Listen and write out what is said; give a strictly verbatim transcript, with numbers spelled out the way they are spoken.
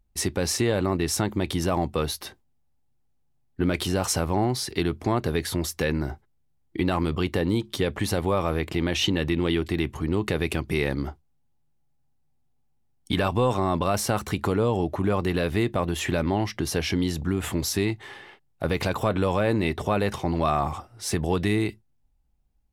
c'est passé à l'un des cinq maquisards en poste. Le maquisard s'avance et le pointe avec son Sten, une arme britannique qui a plus à voir avec les machines à dénoyauter les pruneaux qu'avec un P M. Il arbore un brassard tricolore aux couleurs délavées par-dessus la manche de sa chemise bleue foncée, avec la croix de Lorraine et trois lettres en noir. C'est brodé